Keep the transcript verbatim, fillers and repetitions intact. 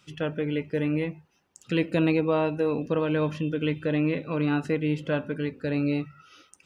Restart पे click करेंगे। Click करने के बाद ऊपर वाले ऑप्शन पे क्लिक करेंगे और यहाँ से रिस्टार्ट पे क्लिक करेंगे।